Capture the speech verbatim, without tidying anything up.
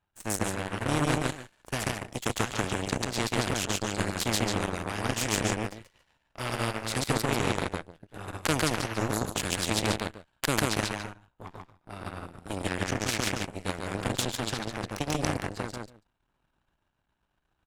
自在一九九九年这个阶段的时候呢，进入了完全呃，相对所有的呃更加如火全新的、更加呃引人入胜的一个人工智能的定义的这